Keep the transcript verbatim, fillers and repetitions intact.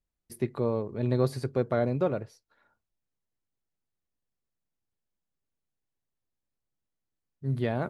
turístico, el negocio se puede pagar en dólares. Ya.